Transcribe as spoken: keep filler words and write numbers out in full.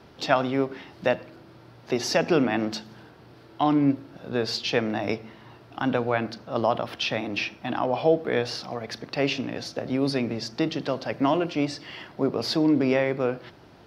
tell you that the settlement on this chimney underwent a lot of change. And our hope is, our expectation is that using these digital technologies, we will soon be able